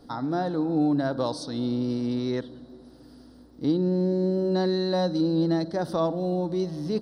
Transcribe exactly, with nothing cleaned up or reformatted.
يعملون بصير إن الذين كفروا بالذكر